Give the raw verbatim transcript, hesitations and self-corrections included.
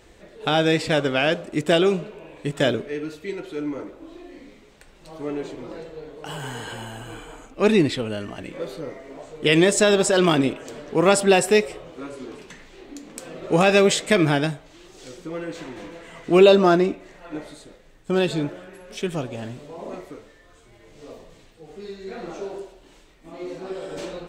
هذا ايش هذا بعد؟ ايطالو؟ ايطالو اي بس في نفسه الماني ثمانية وعشرين. آه. ورينا شغل الماني بس هذا. يعني نفس هذا بس الماني والراس بلاستيك؟ بلاستيك. وهذا وش كم هذا؟ ثمانية وعشرين. والالماني؟ نفس السعر ثمانية وعشرين. شو الفرق يعني؟